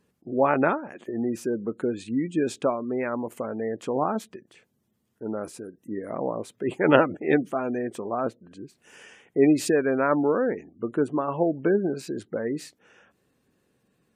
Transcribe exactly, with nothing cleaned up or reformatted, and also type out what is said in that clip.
why not? And he said, because you just taught me I'm a financial hostage. And I said, yeah, well, speaking of being financial hostages. And he said, and I'm ruined because my whole business is based